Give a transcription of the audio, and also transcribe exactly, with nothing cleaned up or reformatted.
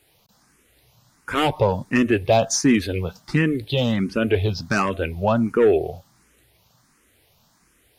Capo ended that season with ten games under his belt and one goal.